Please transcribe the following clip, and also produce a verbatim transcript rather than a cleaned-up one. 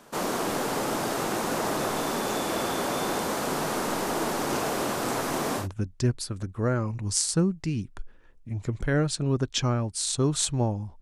And the depths of the ground was so deep in comparison with a child so small